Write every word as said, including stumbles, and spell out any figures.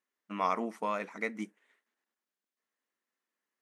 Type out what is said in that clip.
المعروفة الحاجات دي.